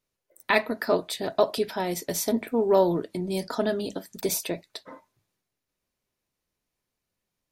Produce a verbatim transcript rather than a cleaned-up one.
Agriculture occupies a central role in the economy of the district.